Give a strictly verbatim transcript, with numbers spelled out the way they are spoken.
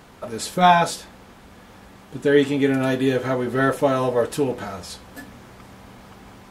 this fast, but there you can get an idea of how we verify all of our tool paths.